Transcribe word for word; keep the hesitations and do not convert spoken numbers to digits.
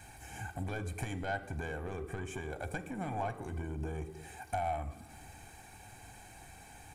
I'm glad you came back today. I really appreciate it. I think you're going to like what we do today. Um,